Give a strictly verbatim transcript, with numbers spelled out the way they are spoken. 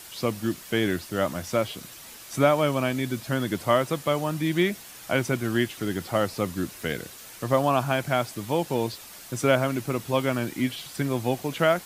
subgroup faders throughout my session. So that way when I need to turn the guitars up by one D B, I just had to reach for the guitar subgroup fader. Or if I want to high pass the vocals, instead of having to put a plug on in each single vocal track,